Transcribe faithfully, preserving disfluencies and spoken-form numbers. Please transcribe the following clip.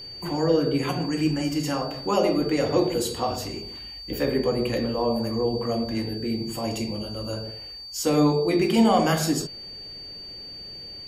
quarrel and you hadn't really made it up, well, it would be a hopeless party if everybody came along and they were all grumpy and had been fighting one another. So we begin our masses